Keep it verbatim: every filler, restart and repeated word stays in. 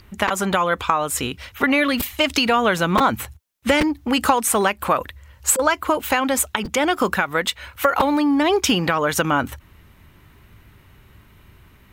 one thousand dollars policy for nearly fifty dollars a month. Then we called SelectQuote. SelectQuote found us identical coverage for only nineteen dollars a month.